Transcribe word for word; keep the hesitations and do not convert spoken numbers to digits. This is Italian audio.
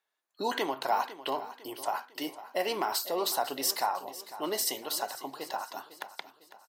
L'ultimo tratto, infatti, è rimasto allo stato di scavo, non essendo stata completata.